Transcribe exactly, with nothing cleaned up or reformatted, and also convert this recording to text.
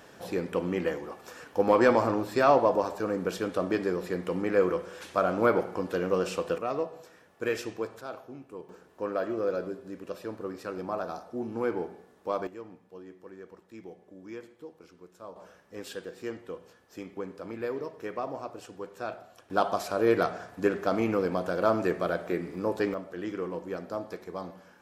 doscientos mil euros. Como habíamos anunciado, vamos a hacer una inversión también de doscientos mil euros para nuevos contenedores soterrados, presupuestar junto con la ayuda de la Diputación Provincial de Málaga un nuevo pabellón polideportivo cubierto, presupuestado en setecientos cincuenta mil euros, que vamos a presupuestar la pasarela del camino de Matagrande para que no tengan peligro los viandantes que van